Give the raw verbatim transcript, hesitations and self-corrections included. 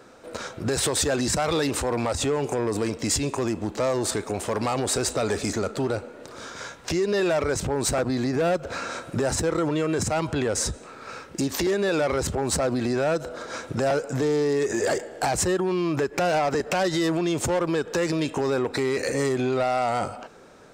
de socializar la información con los veinticinco diputados que conformamos esta legislatura, tiene la responsabilidad de hacer reuniones amplias y tiene la responsabilidad de, de hacer un deta- a detalle un informe técnico de lo que eh, la